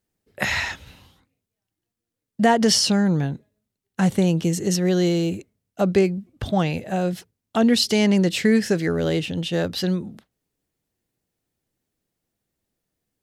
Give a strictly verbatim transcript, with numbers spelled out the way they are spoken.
that discernment, I think, is is really a big point of understanding the truth of your relationships and